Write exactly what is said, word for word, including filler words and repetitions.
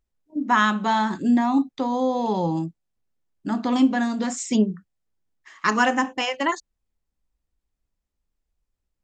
Baba, não tô, não tô lembrando assim. Agora da pedra,